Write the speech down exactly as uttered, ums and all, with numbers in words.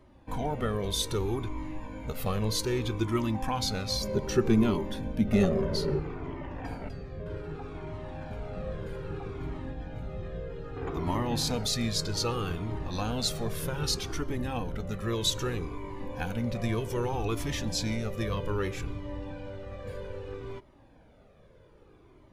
Core barrels stowed, the final stage of the drilling process, the tripping out, begins. The Marl Subsea's design allows for fast tripping out of the drill string, adding to the overall efficiency of the operation.